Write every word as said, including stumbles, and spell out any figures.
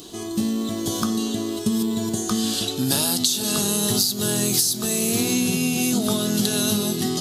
Matches makes me